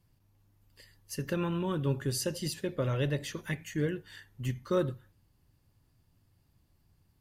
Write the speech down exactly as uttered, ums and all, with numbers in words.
Cet amendement est donc satisfait par la rédaction actuelle du code.